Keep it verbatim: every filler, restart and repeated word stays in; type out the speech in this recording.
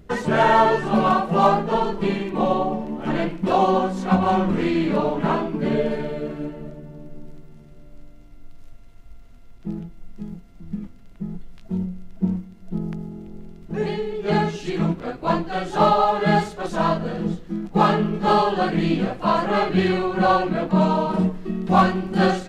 Snel zal afwacht tot Timo en het boodschap van Rio Grande. Vella xiruca, quantes hores passades, quanta alegria fa reviure el meu cor, quantes